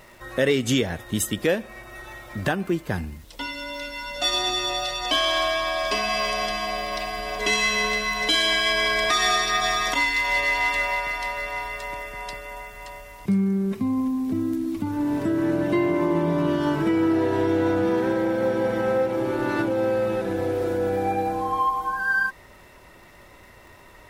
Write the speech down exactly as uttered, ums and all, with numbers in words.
Regia artistică Dan Puican.